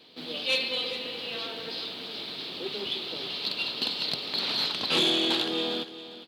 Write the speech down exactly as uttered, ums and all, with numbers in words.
You can't go to the honors. Wait till she comes.